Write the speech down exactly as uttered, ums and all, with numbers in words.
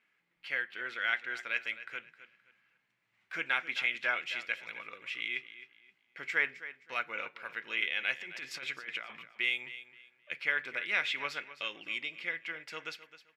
characters or actors that I think could could not be changed out, and she's definitely one of them. She portrayed Black Widow perfectly, and I think did such a great job of being a character that, yeah, she wasn't a leading character until this